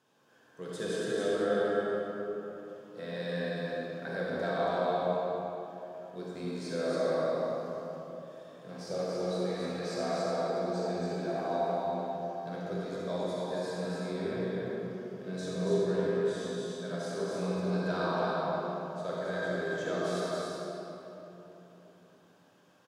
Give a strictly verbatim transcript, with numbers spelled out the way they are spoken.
Rochester, and I have a dog with these uh, you know, those things on this side, so those things in the dog, and I put these bolts of distance here, and then some O-rings that I still come into the dial, so I can actually adjust